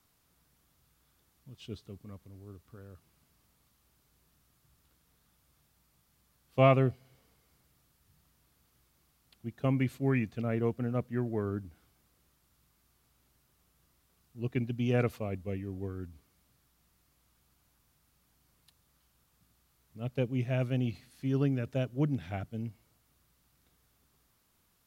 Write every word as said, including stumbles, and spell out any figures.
Let's just open up in a word of prayer. Father, we come before you tonight opening up your word, looking to be edified by your word. Not that we have any feeling that that wouldn't happen,